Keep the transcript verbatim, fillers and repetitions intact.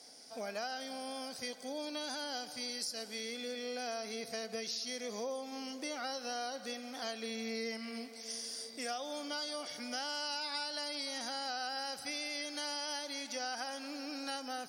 ولا ينفقونها في سبيل الله فبشرهم بعذاب أليم يوم يحمى عليها في نار جهنم